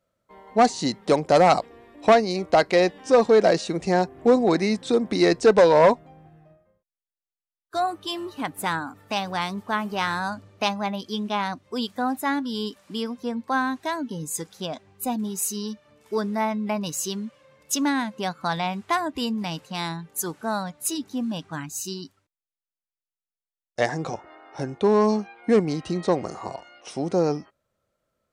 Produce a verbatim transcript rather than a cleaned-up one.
我是钟达达，欢迎大家做伙来收听阮为你准备的节目哦。古今合奏，台湾歌谣，台湾的音乐为古早味流行歌到艺术曲，赞美诗，温暖咱的心。即马就互咱斗阵来听自古至今的歌诗。哎，汉口，很多乐迷听众们哈，除了